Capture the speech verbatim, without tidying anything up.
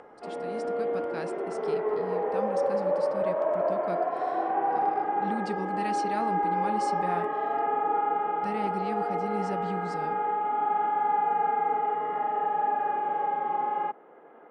Что есть такой подкаст Escape, и там рассказывают историю про то, как люди благодаря сериалам понимали себя, благодаря игре выходили из абьюза.